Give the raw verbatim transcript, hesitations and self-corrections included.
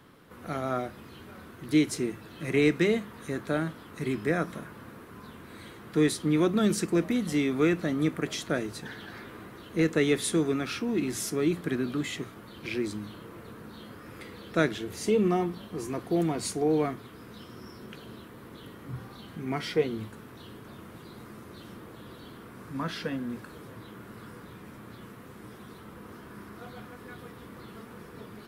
А дети ребе – это ребята. То есть ни в одной энциклопедии вы это не прочитаете. Это я все выношу из своих предыдущих жизней. Также всем нам знакомое слово мошенник. Мошенник.